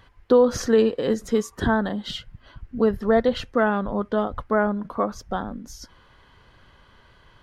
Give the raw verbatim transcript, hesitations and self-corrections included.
Dorsally it is tannish, with reddish brown or dark brown cross bands.